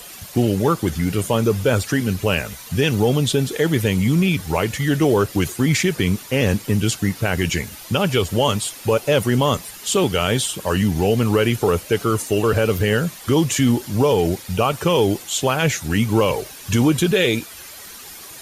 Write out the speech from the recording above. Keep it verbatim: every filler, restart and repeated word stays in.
who will work with you to find the best treatment plan. Then Roman sends everything you need right to your door with free shipping and indiscreet packaging. Not just once, but every month. So guys, are you Roman ready for a thicker, fuller head of hair? Go to ro dot co slash regrow. Do it today.